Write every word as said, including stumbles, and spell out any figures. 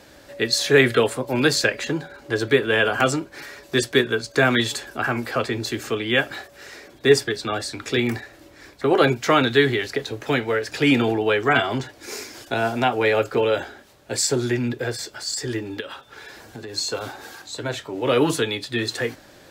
It's shaved off on this section. There's a bit there that hasn't. This bit that's damaged I haven't cut into fully yet. This bit's nice and clean. So what I'm trying to do here is get to a point where it's clean all the way round, uh, and that way I've got a, a, cylinder, a, a cylinder that is uh, symmetrical. What I also need to do is take